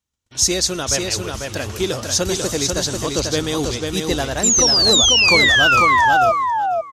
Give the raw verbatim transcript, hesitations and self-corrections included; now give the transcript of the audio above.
Si es una B M W, si es una B M W tranquilo, tranquilo, son especialistas en motos B M W y te la darán y te la nueva, con lavado, con lavado.